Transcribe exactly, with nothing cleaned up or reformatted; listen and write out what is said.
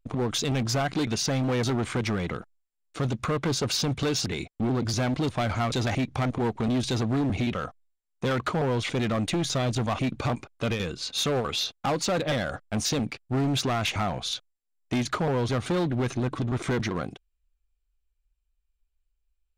It works in exactly the same way as a refrigerator. For the purpose of simplicity, we'll exemplify how does a heat pump work when used as a room heater. There are coils fitted on two sides of a heat pump, that is, source, outside air, and sink, room slash house. These coils are filled with liquid refrigerant.